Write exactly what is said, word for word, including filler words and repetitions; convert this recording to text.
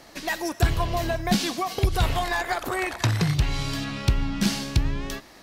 Le gusta como le metí, hueputa, ponle repeat.